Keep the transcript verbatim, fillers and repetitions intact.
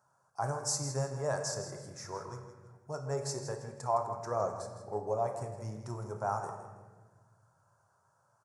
I don't see them yet, said Icky shortly. What makes it that you talk of drugs, or what I can be doing about it?